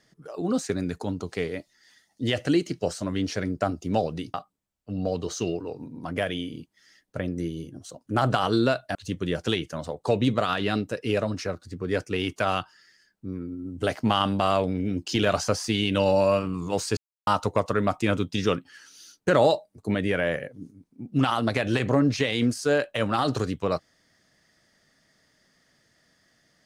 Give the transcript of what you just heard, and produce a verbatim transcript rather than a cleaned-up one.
uno si rende conto che gli atleti possono vincere in tanti modi, un modo solo, magari prendi, non so, Nadal è un tipo di atleta, non so, Kobe Bryant era un certo tipo di atleta, mh, Black Mamba, un killer assassino, ossessionato quattro di mattina tutti i giorni. Però, come dire, una, magari LeBron James è un altro tipo di